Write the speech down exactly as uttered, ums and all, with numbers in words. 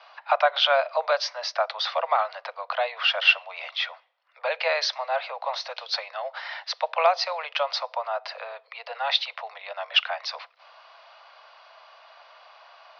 a także obecny status formalny tego kraju w szerszym ujęciu. Belgia jest monarchią konstytucyjną z populacją liczącą ponad jedenaście i pół miliona mieszkańców.